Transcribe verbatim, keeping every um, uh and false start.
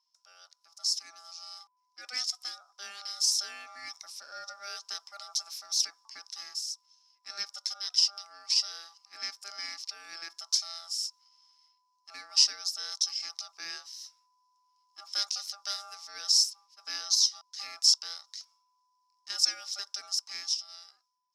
But if the strategy agrees with it, there it is. So move the further right that put into the first step put this. And if the connection erasure, and if the lifter, and if the test, and erasure is there to hit the with. And thank you for being the first for those who paid back. As I reflect on this page,